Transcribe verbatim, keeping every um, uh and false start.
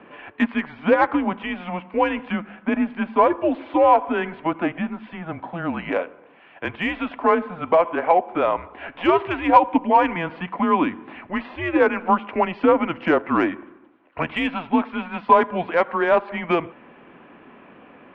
It's exactly what Jesus was pointing to, that his disciples saw things, but they didn't see them clearly yet. And Jesus Christ is about to help them, just as he helped the blind man see clearly. We see that in verse twenty-seven of chapter eight. When Jesus looks at his disciples after asking them,